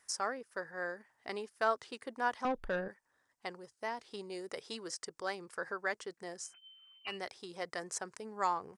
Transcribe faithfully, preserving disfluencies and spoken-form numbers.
sorry for her, and he felt he could not help her, and with that he knew that he was to blame for her wretchedness, and that he had done something wrong.